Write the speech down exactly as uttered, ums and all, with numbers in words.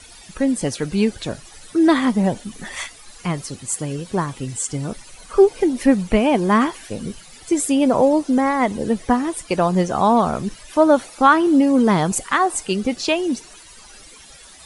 The princess rebuked her. "Madam," answered the slave, laughing still, "who can forbear laughing to see an old man with a basket on his arm, full of fine new lamps, asking to change